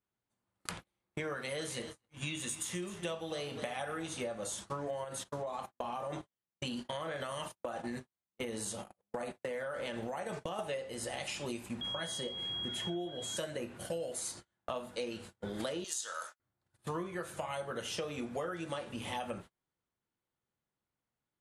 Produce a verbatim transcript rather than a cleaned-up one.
Here it is. It uses two double A batteries. You have a screw-on, screw-off bottom. The on and off button is uh, right there, and right above it is actually, if you press it, the tool will send a pulse of a laser through your fiber to show you where you might be having